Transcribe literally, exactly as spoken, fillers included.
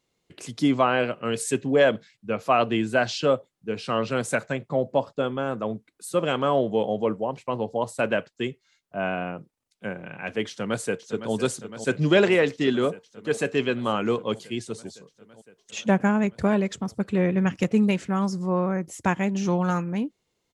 cliquer vers un site web, de faire des achats, de changer un certain comportement. Donc, ça, vraiment, on va, on va le voir. Puis je pense qu'on va pouvoir s'adapter euh, euh, avec justement cette, cette, on dit, cette, cette nouvelle réalité-là que cet événement-là a créé, ça, c'est ça. Je suis d'accord avec toi, Alex. Je ne pense pas que le, le marketing d'influence va disparaître du jour au lendemain.